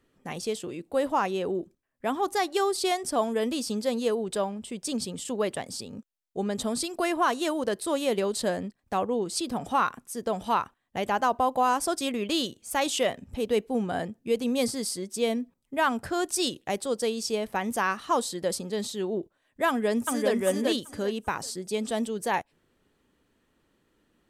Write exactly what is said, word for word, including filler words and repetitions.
哪一些属于规划业务，然后再优先从人力行政业务中去进行数位转型。我们重新规划业务的作业流程，导入系统化、自动化，来达到包括收集履历、筛选、配对部门、约定面试时间，让科技来做这一些繁杂耗时的行政事务，让人资的人力可以把时间专注在